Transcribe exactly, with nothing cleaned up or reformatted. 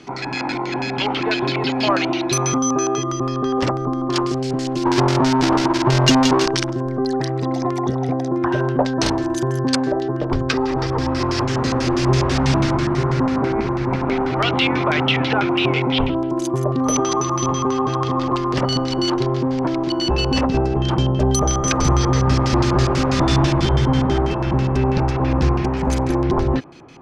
Don't forget to leave the party. Brought to you by Juice dot P H.